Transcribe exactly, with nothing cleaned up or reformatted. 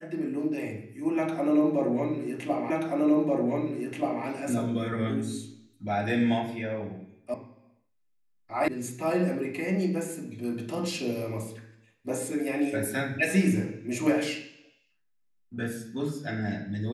قدم اللون ده يعني يقول لك انا نمبر واحد يطلع مع لك انا نمبر واحد يطلع مع الاسد نمبر وان، والفلوس. بعدين مافيا و... عايز ستايل امريكاني بس ب- بتاتش مصري، بس يعني بس أنا لذيذه مش وحش. بس بص، أنا من